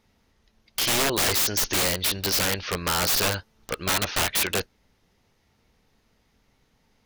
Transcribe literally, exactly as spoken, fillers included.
Kia licensed the engine design from Mazda, but manufactured it.